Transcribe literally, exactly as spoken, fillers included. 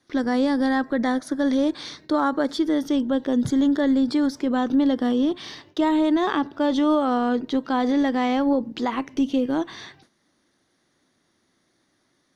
लगाइए। अगर आपका डार्क सर्कल है तो आप अच्छी तरह से एक बार कंसीलिंग कर लीजिए, उसके बाद में लगाइए। क्या है ना, आपका जो जो काजल लगाया है वो ब्लैक दिखेगा।